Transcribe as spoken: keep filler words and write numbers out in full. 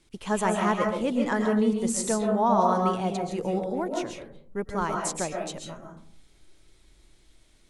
"Because I have it hidden underneath the stone wall on the edge of the old orchard," replied Striped Chipmunk.